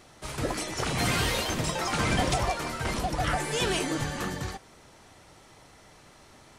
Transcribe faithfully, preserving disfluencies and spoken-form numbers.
Así me gusta.